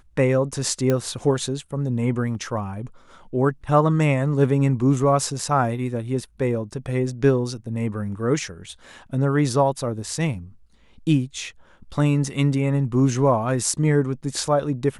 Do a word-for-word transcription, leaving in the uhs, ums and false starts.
failed to steal horses from the neighboring tribe, or tell a man living in bourgeois society that he has failed to pay his bills at the neighboring grocer's, and the results are the same. Each, Plains Indian and bourgeois, is smeared with the slightly different